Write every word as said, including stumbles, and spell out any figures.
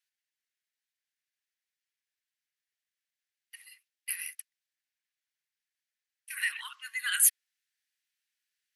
Evet. Değil mi? Orada biraz